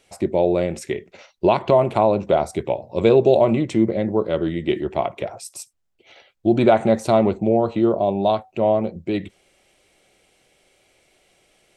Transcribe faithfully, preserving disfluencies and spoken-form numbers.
basketball landscape. Locked On College Basketball, available on YouTube and wherever you get your podcasts. We'll be back next time with more here on Locked On Big